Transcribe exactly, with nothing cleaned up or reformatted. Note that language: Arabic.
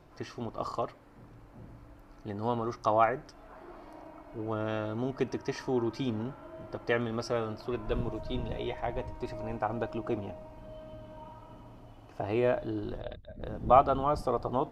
تكتشفه متأخر لان هو ملوش قواعد، وممكن تكتشفه روتين. انت بتعمل مثلا صورة دم روتين لأي حاجة تكتشف ان انت عندك لوكيميا. فهي بعض انواع السرطانات